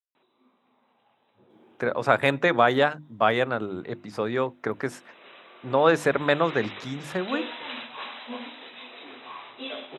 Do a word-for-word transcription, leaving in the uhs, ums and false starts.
Cre o sea, gente, vaya vayan al episodio, creo que es no debe ser menos del quince, güey.